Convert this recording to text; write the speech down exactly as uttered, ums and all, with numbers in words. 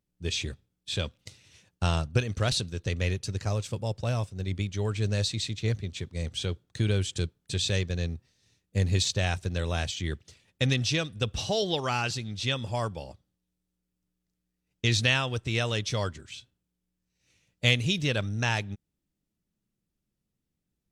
this year. So, uh, but impressive that they made it to the college football playoff and that he beat Georgia in the S E C championship game. So kudos to, to Saban and, and his staff in their last year. And then Jim, the polarizing Jim Harbaugh is now with the L A Chargers. And he did a mag